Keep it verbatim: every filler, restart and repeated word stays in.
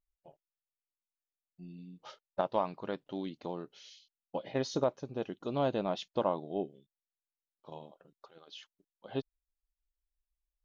음, 나도 안 그래도 이걸 뭐 헬스 같은 데를 끊어야 되나 싶더라고. 이거를 그래가지고 뭐 헬,